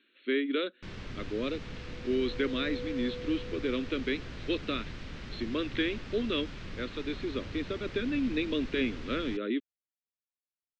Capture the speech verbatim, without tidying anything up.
Feira, agora, os demais ministros poderão também votar se mantém ou não essa decisão. Quem sabe até nem, nem mantenham, né? E aí